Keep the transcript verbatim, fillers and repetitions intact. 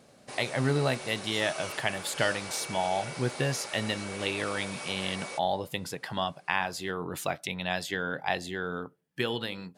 I, I really like the idea of kind of starting small with this and then layering in all the things that come up as you're reflecting and as you're as you're building